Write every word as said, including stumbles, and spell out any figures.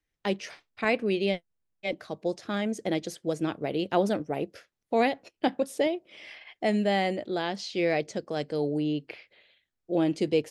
I tried reading it a couple times, and I just was not ready. I wasn't ripe for it, I would say. And then last year, I took, like, a week, went to big